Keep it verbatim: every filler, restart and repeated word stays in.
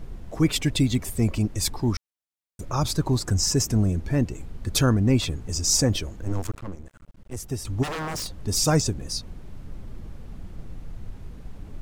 Quick strategic thinking is crucial. With obstacles consistently impending, determination is essential in overcoming them. It's this willingness, decisiveness,